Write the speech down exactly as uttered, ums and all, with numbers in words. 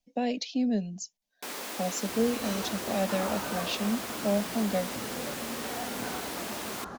bite humans, possibly out of either aggression or hunger.